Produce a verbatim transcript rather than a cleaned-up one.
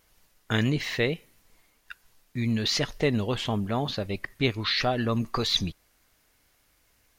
Un effet, une certaine ressemblance avec Purusha l'homme cosmique.